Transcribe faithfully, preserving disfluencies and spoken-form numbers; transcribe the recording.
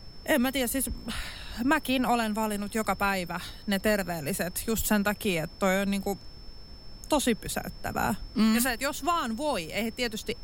En mä tiedä, siis mäkin olen valinnut joka päivä ne terveelliset just sen takia, että toi on niinku tosi pysäyttävää. Mm. Ja se, että jos vaan voi, ei tietysti